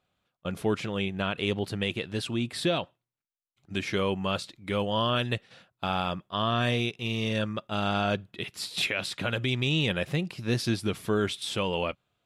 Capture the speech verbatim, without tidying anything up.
unfortunately not able to make it this week, so the show must go on. Um, I am, uh, it's just gonna be me, and I think this is the first solo episode